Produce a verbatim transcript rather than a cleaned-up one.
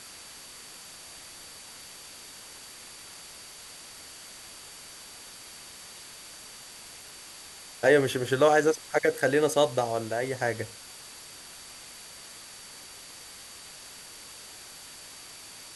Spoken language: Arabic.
ايوه، مش مش اللي هو عايز اسمع حاجه تخليني اصدع ولا اي حاجه.